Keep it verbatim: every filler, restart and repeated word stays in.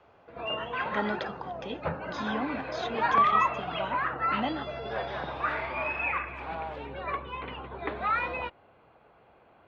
D'un autre côté, Guillaume souhaitait rester bas, même à